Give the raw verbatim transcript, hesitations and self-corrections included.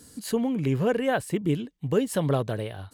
ᱥᱩᱢᱩᱝ ᱞᱤᱵᱷᱟᱨ ᱨᱮᱭᱟᱜ ᱥᱤᱵᱤᱞ ᱵᱟᱹᱧ ᱥᱟᱢᱲᱟᱣ ᱫᱟᱲᱮᱭᱟᱜᱼᱟ ᱾